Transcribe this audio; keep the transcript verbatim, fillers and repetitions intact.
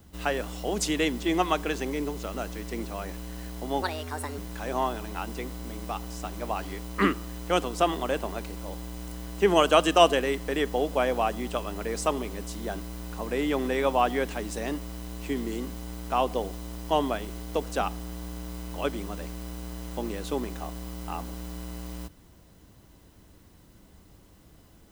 係好似你唔知噏乜嗰啲聖經，通常都係最精彩嘅，好唔好？我哋求神啟開我哋眼睛，明白神嘅話語。咁啊，同心，我哋一同去祈禱。天父，我哋再一次多謝你，俾你寶貴嘅話語作為我哋嘅生命嘅指引。求你用你嘅話語去提醒、勸勉、教導、安慰、督責、改變我哋。奉耶穌名求，阿門。